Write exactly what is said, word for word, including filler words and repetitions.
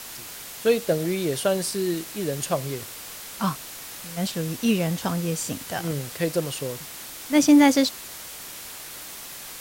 所以等于也算是一人创业。哦，你们属于一人创业型的。嗯，可以这么说。那现在是